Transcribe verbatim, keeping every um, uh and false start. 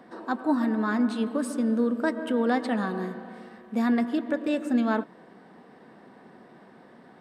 आपको हनुमान जी को सिंदूर का चोला चढ़ाना है। ध्यान रखिए प्रत्येक शनिवार